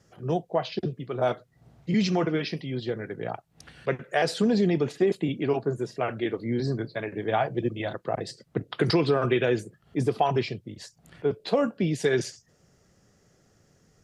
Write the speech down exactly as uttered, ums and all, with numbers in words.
No question, people have huge motivation to use generative A I. But as soon as you enable safety, it opens this floodgate of using the generative A I within the enterprise. But controls around data is, is the foundation piece. The third piece is